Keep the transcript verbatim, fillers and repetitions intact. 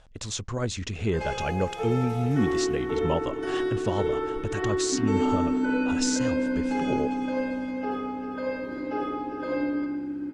It'll surprise you to hear that I not only knew this lady's mother and father, but that I've seen her herself before.